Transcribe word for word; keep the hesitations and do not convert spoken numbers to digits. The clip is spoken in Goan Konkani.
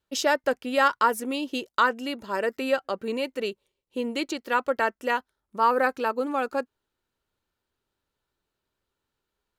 ईशा तकिया आझमी ही आदली भारतीय अभिनेत्री हिंदी चित्रपटांतल्या वावराक लागून वळखत